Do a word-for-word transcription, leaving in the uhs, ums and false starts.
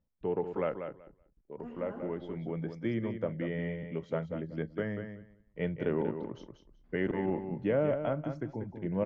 Toro Flaco. Toro Flaco es un buen destino, también Los Ángeles de Fen, entre otros. Pero ya antes de continuar